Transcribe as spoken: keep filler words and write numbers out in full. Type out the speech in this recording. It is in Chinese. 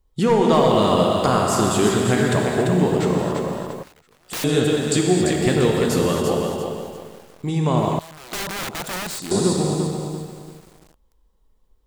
又到了大四学生开始找工作的时候，最近几乎每天都有粉丝问我，咪妈，喜欢这工作